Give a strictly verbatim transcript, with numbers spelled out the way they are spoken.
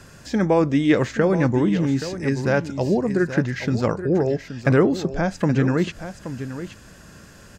thing about the Australian Aborigines is that a lot of their traditions are oral, and they're also passed from generation.